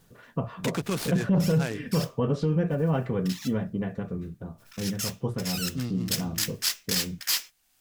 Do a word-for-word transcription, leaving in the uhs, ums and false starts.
まあ、僕としてです。はい。まあ、私の中ではあくまで今田舎というか、田舎っぽさがあるシーンかなと。